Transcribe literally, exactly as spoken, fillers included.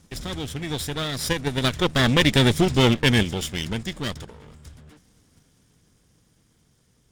Estados Unidos será sede de la Copa América de Fútbol en el dos mil veinticuatro.